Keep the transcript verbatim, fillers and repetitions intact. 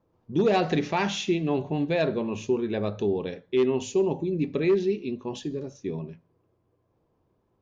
Due altri fasci non convergono sul rilevatore e non sono quindi presi in considerazione.